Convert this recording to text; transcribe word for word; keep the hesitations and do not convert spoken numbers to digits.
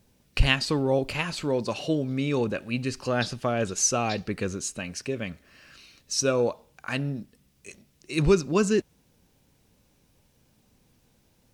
Casserole. Casserole is a whole meal that we just classify as a side because it's Thanksgiving. So I, it was was it